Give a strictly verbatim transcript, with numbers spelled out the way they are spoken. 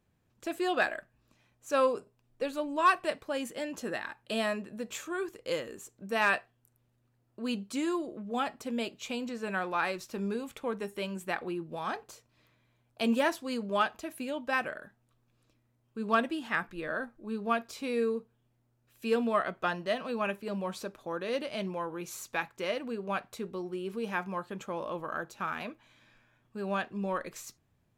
to feel better. So there's a lot that plays into that. And the truth is that we do want to make changes in our lives to move toward the things that we want. And yes, we want to feel better. We want to be happier. We want to feel more abundant. We want to feel more supported and more respected. We want to believe we have more control over our time. We want more experience.